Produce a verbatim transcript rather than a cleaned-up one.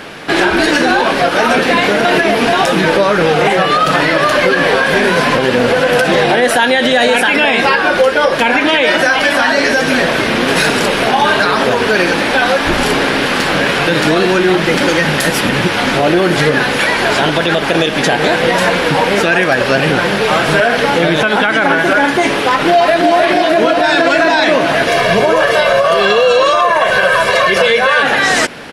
अरे सानिया जी आइए। कार्तिक भाई झोल बॉलीवुड देखते क्या? बॉलीवुड झोल कानपट्टी मत कर मेरे पीछे। सॉरी भाई सॉरी। ये विशाल क्या कर रहा है?